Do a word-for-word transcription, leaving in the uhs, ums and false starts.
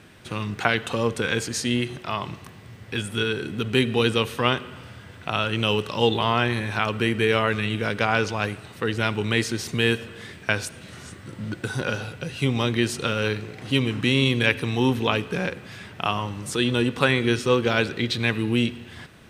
From Pac twelve to S E C um, is the, the big boys up front, uh, you know, with the O-line and how big they are. And then you got guys like, for example, Mason Smith has a, a humongous uh, human being that can move like that. Um, so, you know, you're playing against those guys each and every week.